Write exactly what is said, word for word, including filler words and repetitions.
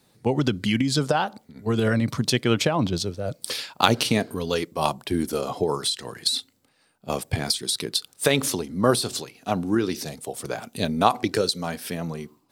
What were the beauties of that? Were there any particular challenges of that? I can't relate, Bob, to the horror stories of pastors' kids. Thankfully, mercifully, I'm really thankful for that. And not because my family